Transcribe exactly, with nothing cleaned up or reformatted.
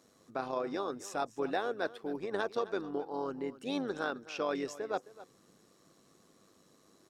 بهایان سب بلند و توهین حتی به معاندین هم شایسته و